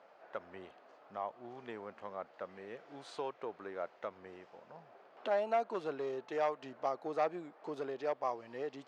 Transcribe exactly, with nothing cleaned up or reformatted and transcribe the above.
Tami. Now, U Neventonga Tami, U so Toblega Tami, Bono. Taina Gozale, the Audi Bacozabi Gozale Bawene,